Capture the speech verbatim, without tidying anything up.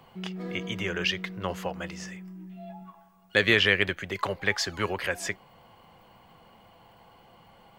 et idéologique non formalisé. La vie est gérée depuis des complexes bureaucratiques